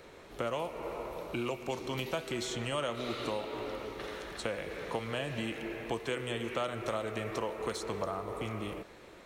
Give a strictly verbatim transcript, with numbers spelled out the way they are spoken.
Però l'opportunità che il Signore ha avuto, cioè con me, di potermi aiutare a entrare dentro questo brano, quindi